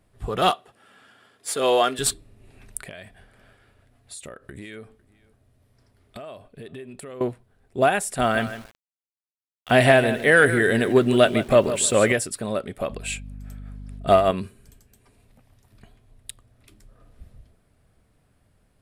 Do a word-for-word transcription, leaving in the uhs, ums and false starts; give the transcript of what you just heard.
put up. So I'm just, okay, start review. Oh, it didn't throw. Last time I had an error here and it wouldn't let me publish, so I guess it's going to let me publish. Um,